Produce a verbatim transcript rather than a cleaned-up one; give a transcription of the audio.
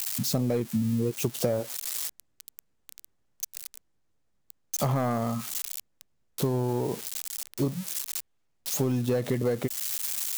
Sunlight नहीं, वो चुभता है। हाँ तो फुल जैकेट वैकेट